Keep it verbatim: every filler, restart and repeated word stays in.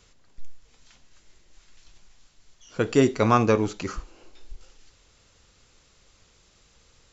хоккей команда русских